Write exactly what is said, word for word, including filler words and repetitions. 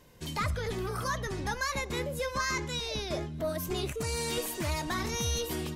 Татко ж виходимо до мене танцювати. Посміхнись, не барись,